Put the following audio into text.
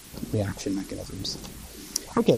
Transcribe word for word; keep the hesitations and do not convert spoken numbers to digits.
reaction mechanisms. Okay,